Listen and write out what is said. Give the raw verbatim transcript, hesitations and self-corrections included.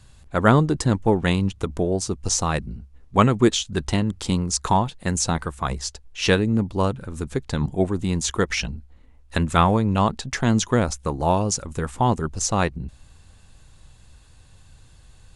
Around the temple ranged the bulls of Poseidon, one of which the ten kings caught and sacrificed, shedding the blood of the victim over the inscription, and vowing not to transgress the laws of their father Poseidon.